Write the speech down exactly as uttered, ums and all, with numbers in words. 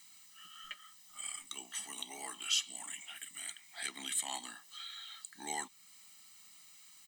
uh, go before the Lord this morning. Amen. Heavenly Father, Lord,